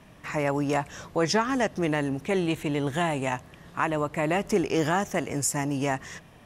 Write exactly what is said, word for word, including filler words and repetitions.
حيوية، وجعلت من المكلف للغاية على وكالات الإغاثة الإنسانية